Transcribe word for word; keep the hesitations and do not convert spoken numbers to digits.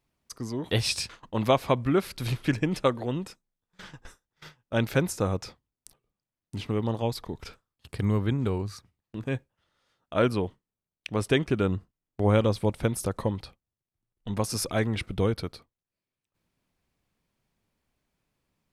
gesucht. Echt? Und war verblüfft, wie viel Hintergrund ein Fenster hat. Nicht nur, wenn man rausguckt. Ich kenne nur Windows. Nee. Also, was denkt ihr denn, woher das Wort Fenster kommt? Und was es eigentlich bedeutet?